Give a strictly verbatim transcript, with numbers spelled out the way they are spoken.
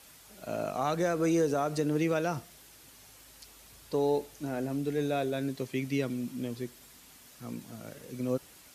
आ गया भाई अज़ाब जनवरी वाला। तो अल्हम्दुलिल्लाह अल्लाह ने तौफीक दी, हमने उसे हम इग्नोर